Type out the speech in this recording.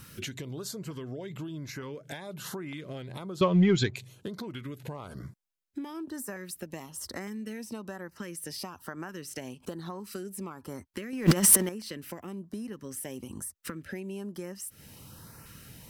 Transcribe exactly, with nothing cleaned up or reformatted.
But you can listen to The Roy Green Show ad-free on Amazon Music, included with Prime. Mom deserves the best, and there's no better place to shop for Mother's Day than Whole Foods Market. They're your destination for unbeatable savings, from premium gifts